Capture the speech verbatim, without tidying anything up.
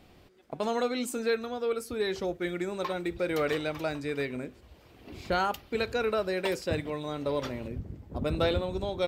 അപ്പം നമ്മുടെ വിൽസൺ ചേട്ടനും അതുപോലെ സുരേഷ് ഷോപ്പിയും കൂടി നിന്നിട്ടാണ് ഈ പരിപാടിയെല്ലാം പ്ലാൻ ചെയ്തേക്കണ്. ഷാപ്പിലൊക്കെ അറിയുടെ അതേ ടേസ്റ്റ് ആയിരിക്കും എന്നാണ് പറഞ്ഞത്. അപ്പം എന്തായാലും നമുക്ക് നോക്കാം.